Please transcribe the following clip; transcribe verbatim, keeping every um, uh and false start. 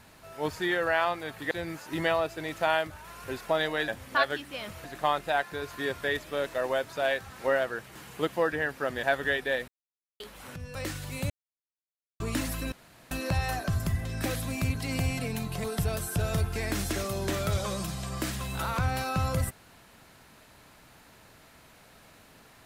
We'll see you around. If you guys email us anytime. There's plenty of ways to, have a, to contact us via Facebook, our website, wherever. Look forward to hearing from you. Have a great day.